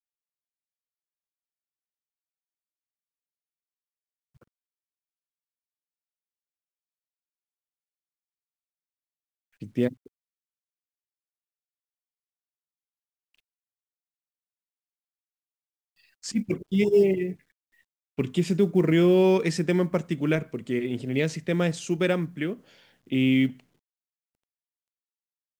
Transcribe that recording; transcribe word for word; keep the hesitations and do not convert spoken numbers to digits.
Efectivamente. Sí, ¿por qué, por qué se te ocurrió ese tema en particular? Porque ingeniería de sistemas es súper amplio y